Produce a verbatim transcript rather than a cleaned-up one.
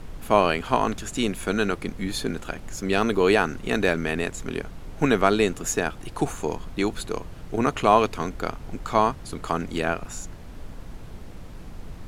erfaring har Ann-Kristin funnet noen usunne trekk som gjerne går igjen i en del menighetsmiljø. Hun er veldig interessert i hvorfor de oppstår, og hun har klare tanker om hva som kan gjøres.